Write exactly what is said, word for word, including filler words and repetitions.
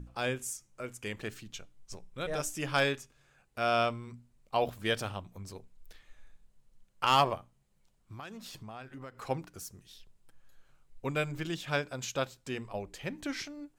als, als Gameplay-Feature. So, ne? Ja. Dass die halt ähm, auch Werte haben und so. Aber manchmal überkommt es mich. Und dann will ich halt anstatt dem Authentischen